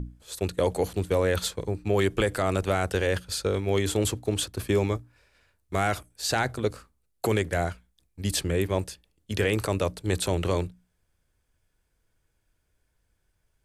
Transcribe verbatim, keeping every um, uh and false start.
stond ik elke ochtend wel ergens op mooie plekken aan het water, ergens uh, mooie zonsopkomsten te filmen. Maar zakelijk kon ik daar niets mee, want iedereen kan dat met zo'n drone.